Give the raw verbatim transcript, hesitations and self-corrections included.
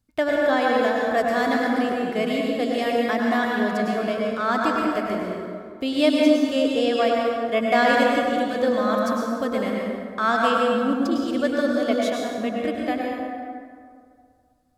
പ്പെട്ടവർക്കായുള്ള പ്രധാനമന്ത്രി ഗരീബ് കല്യാൺ അന്ന യോജനയുടെ ആദ്യഘട്ടത്തിൽ P M G K A Y രണ്ടായിരത്തി ഇരുപത് മാർച്ച് മുപ്പതിന് ആകെ നൂറ്റി ഇരുപത്തൊന്ന് ലക്ഷം മെട്രിക് ടൺ